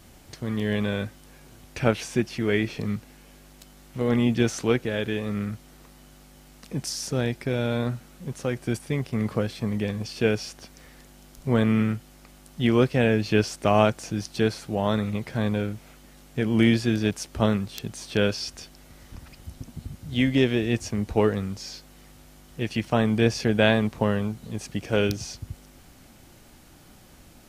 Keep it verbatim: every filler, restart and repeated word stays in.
when you're in a tough situation. But when you just look at it, and it's like uh, it's like the thinking question again. It's just when you look at it as just thoughts, as just wanting, it kind of it loses its punch. It's just you give it its importance. If you find this or that important, it's because